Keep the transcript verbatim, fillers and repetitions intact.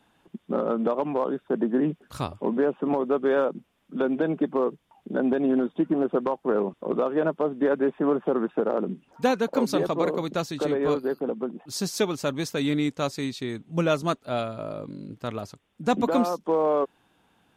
دغه واغسته ډیګري او بیا سمو د بیا لندن کې په لندن یونیورسيټي کې مې سبق وایو او دا غوښنه پس بیا د سیول سرویس رالم دا د کوم څه خبر کوي تاسو چې سیول سرویس ته یعنی تاسو چې ملازمت ترلاسه دا په کوم